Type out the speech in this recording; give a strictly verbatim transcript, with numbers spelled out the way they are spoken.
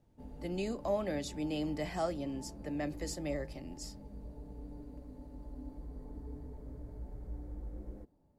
The new owners renamed the Hellions the Memphis Americans.